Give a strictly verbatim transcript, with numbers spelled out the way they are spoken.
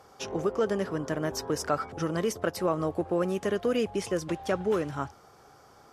у викладених в інтернет-списках. Журналіст працював на окупованій території після збиття Боїнга.